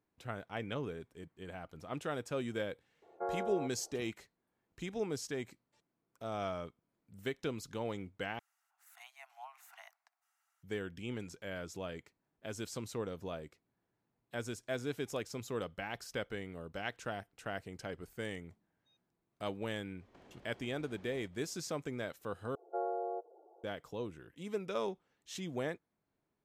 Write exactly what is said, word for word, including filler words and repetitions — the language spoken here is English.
trying. I know that it, it happens. I'm trying to tell you that people mistake people mistake uh, victims going back their demons as like as if some sort of like as if, as if it's like some sort of backstepping or backtrack tracking type of thing. Uh, when at the end of the day, this is something that for her that closure, even though she went